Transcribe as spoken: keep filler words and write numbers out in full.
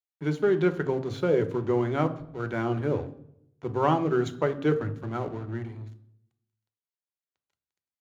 It is very difficult to say if we're going up or downhill. The barometer is quite different from outward readings.